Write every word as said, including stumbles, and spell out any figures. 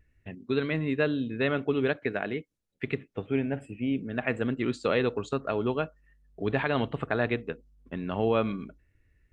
يعني الجزء المهني ده اللي دايما كله بيركز عليه، فكره التطوير النفسي فيه من ناحيه زي ما انت قلت، سواء ده كورسات او لغه. ودي حاجه انا متفق عليها جدا، ان هو